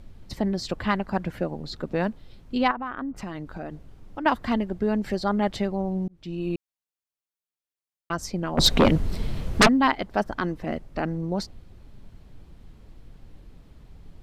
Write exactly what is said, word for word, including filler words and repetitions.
findest du keine Kontoführungsgebühren, die ihr aber anzahlen könnt. Und auch keine Gebühren für Sondertilgungen, die was hinausgehen. Wenn da etwas anfällt, dann muss